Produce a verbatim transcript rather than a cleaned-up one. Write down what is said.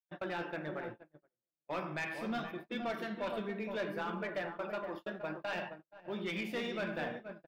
Temple याद करने पड़ेंगे और मैक्सिमम फिफ्टी परसेंट पॉसिबिलिटी जो एग्जाम में टेम्पल का क्वेश्चन बनता है वो यही से ही बनता है।